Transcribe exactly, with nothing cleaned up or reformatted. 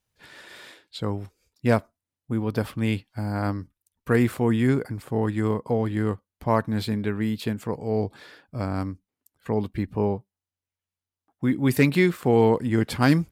So yeah, we will definitely um, pray for you and for your all your partners in the region, for all um, for all the people. We we thank you for your time